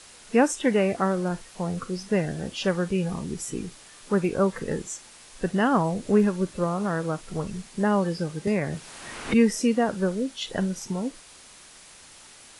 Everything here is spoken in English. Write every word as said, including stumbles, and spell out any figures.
Yesterday our left flank was there, at Shevárdino, you see, where the oak is, but now we have withdrawn our left wing. Now it is over there. Do you see that village and the smoke?